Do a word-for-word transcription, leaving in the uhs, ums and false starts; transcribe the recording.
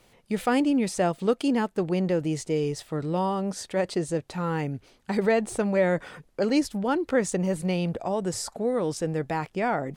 You're finding yourself looking out the window these days for long stretches of time. I read somewhere at least one person has named all the squirrels in their backyard.